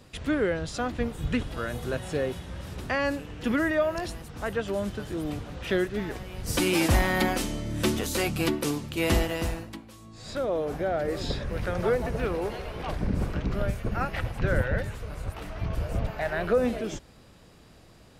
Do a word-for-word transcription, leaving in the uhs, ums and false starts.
experience something different, let's say. And to be really honest, I just wanted to share it with you. So guys, what I'm going to do, I'm going up there and I'm going to